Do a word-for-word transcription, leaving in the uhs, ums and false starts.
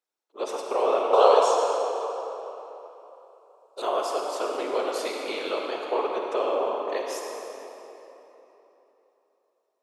¿Los has probado alguna vez? No, son, son muy buenos y, y lo mejor de todo es